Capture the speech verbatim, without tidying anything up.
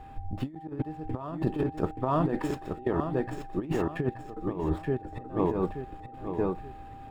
Due to the disadvantages of advanced research, research, research,